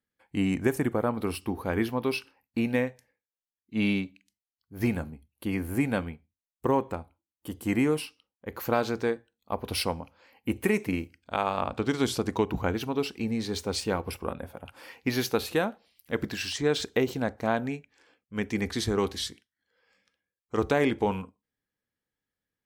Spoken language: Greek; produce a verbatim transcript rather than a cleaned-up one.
Η δεύτερη παράμετρος του χαρίσματος είναι η δύναμη. Και η δύναμη πρώτα και κυρίως εκφράζεται από το σώμα. Η τρίτη, α, το τρίτο συστατικό του χαρίσματος είναι η ζεστασιά, όπως προανέφερα. Η ζεστασιά, επί της ουσίας, έχει να κάνει με την εξής ερώτηση. Ρωτάει λοιπόν